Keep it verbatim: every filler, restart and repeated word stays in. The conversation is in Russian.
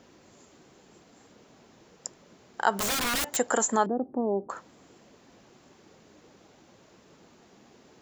Обзор матча Краснодар-Паок.